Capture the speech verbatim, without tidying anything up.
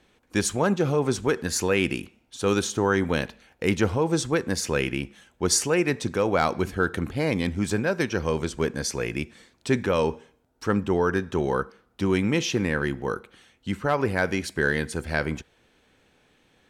This one Jehovah's Witness lady, so the story went, a Jehovah's Witness lady was slated to go out with her companion, who's another Jehovah's Witness lady, to go from door to door doing missionary work. You've probably had the experience of having